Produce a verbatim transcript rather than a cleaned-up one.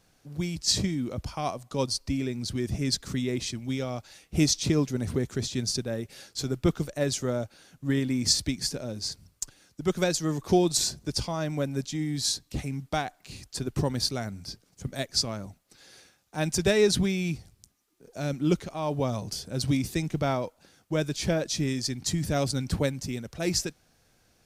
we too are part of God's dealings with his creation. We are his children if we're Christians today. So the book of Ezra really speaks to us. The book of Ezra records the time when the Jews came back to the promised land from exile. And today as we um, look at our world, as we think about where the church is in two thousand twenty, in a place that